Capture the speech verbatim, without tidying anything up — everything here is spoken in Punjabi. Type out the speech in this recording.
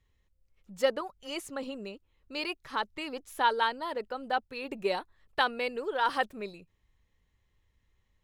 ਜਦੋਂ ਇਸ ਮਹੀਨੇ ਮੇਰੇ ਖਾਤੇ ਵਿੱਚ ਸਾਲਾਨਾ ਰਕਮ ਦਾ ਪੇਡ ਗਿਆ ਤਾਂ ਮੈਨੂੰ ਰਾਹਤ ਮਿਲੀ।